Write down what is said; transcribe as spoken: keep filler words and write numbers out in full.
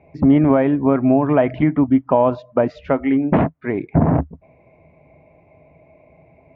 meanwhile, were more likely to be caused by struggling prey.